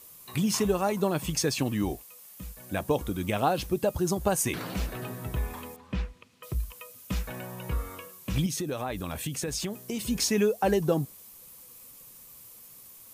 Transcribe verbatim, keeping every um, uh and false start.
Glissez le rail dans la fixation du haut. La porte de garage peut à présent passer. Glissez le rail dans la fixation et fixez-le à l'aide d'un